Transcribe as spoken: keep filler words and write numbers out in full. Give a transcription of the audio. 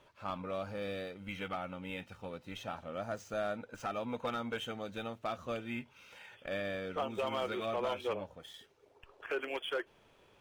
همراه ویژه برنامه انتخاباتی شهرآرا هستن. سلام میکنم به شما جناب فخاری. روز روزگار بر شما خوش. خیلی متشکرم.